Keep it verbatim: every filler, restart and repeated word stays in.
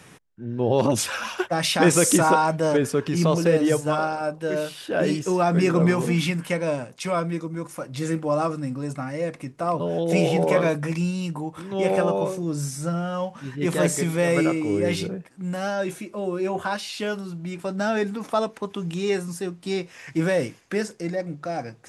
Nossa. Pensou que só, Cachaçada pensou que e só seria uma. mulherzada. Puxa, E o isso, amigo coisa meu boa. fingindo que era. Tinha um amigo meu que fa- desembolava no inglês na época e tal, fingindo que era Nossa, gringo, e aquela nossa. confusão. E Dizia eu que falei era assim, gringo é a melhor velho. A gente, coisa. não, e fi- ô, eu rachando os bicos, falando, não, ele não fala português, não sei o quê. E, velho, pensa, ele era um cara.